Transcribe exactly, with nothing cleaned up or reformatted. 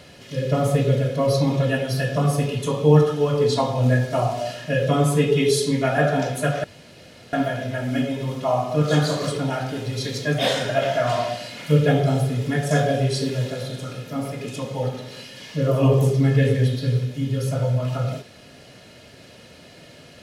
tanszékvezető azt mondta, hogy először egy tanszéki csoport volt, és abban lett a tanszék, és mivel hetvenegy szeptemberében megindult a történelemszakos tanárképzés, és kezdetben lett a történelmi tanszék megszervezésével, tehát csak egy tanszéki csoport alakult meg, ezért így összevonultak